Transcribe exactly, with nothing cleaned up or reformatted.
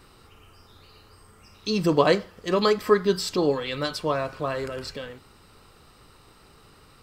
Either way, it'll make for a good story, and that's why I play those games.